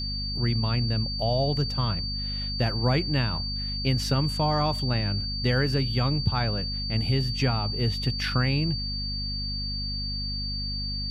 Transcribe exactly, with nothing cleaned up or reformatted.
remind them all the time that right now, in some far-off land, there is a young pilot, and his job is to train